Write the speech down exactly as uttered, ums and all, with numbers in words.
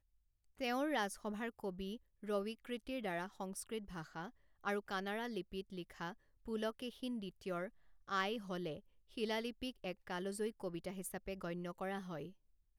তেওঁৰ ৰাজসভাৰ কবি ৰৱিকৃতিৰ দ্বাৰা সংস্কৃত ভাষা আৰু কানাড়া লিপিত লিখা পুলকেশিন দ্বিতীয়ৰ আই হলে শিলালিপিক এক কালজয়ী কবিতা হিচাপে গণ্য কৰা হয়।